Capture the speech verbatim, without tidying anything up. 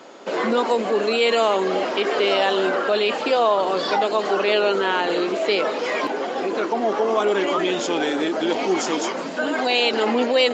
No concurrieron este, al colegio, no concurrieron al liceo. ¿Cómo, cómo valora el comienzo de, de, de los cursos? Muy bueno, muy bueno.